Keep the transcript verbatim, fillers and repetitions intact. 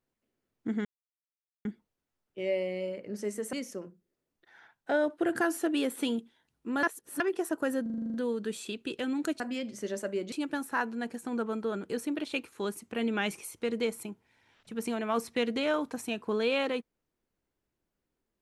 Uhum. Eh, não sei se você sabe disso. Hã, por acaso sabia sim, mas sabe que essa coisa do do chip eu nunca Sabia disso, você já sabia disso? tinha pensado na questão do abandono, eu sempre achei que fosse pra animais que se perdessem. Tipo assim, o animal se perdeu, tá sem a coleira e